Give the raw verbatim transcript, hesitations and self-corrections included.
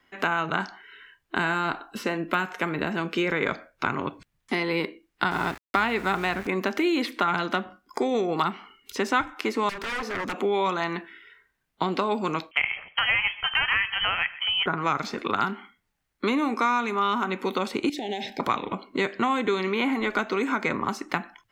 täältä ää, sen pätkän, mitä se on kirjoittanut. Eli ää, päivämerkintä tiistailta kuuma. Se sakki suon toiselta puolen on touhunut varsillaan. Minun kaalimaahani putosi iso nahkapallo ja noiduin miehen, joka tuli hakemaan sitä.